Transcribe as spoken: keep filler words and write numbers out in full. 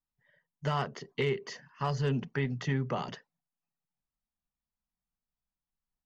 that it hasn't been too bad.